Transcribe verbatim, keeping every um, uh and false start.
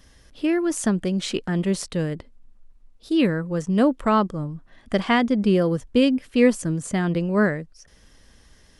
Here was something she understood. Here was no problem that had to deal with big, fearsome-sounding words.